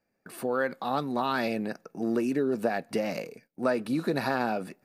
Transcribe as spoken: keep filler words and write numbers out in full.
for it online later that day. Like, you can have